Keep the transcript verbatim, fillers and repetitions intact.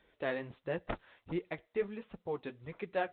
Stalin's death, he actively supported Nikita